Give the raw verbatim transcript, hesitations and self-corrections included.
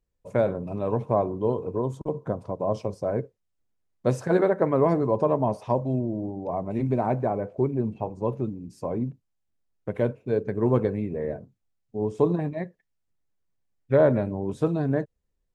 فعلا انا رحت على الأقصر الأقصر، كان كانت 10 ساعات. بس خلي بالك اما الواحد بيبقى طالع مع اصحابه وعمالين بنعدي على كل محافظات الصعيد، فكانت تجربه جميله يعني. ووصلنا هناك. فعلا ووصلنا هناك